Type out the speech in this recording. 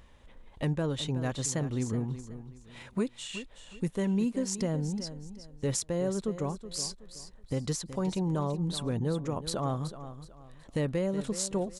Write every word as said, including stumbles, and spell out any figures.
embellishing that assembly room, which, with their meagre stems, their spare little drops, their disappointing knobs where no drops are, their bare little stalks